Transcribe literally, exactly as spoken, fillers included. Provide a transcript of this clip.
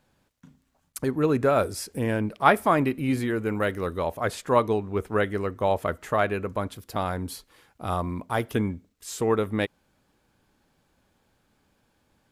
It really does. And I find it easier than regular golf. I struggled with regular golf. I've tried it a bunch of times. Um, I can sort of make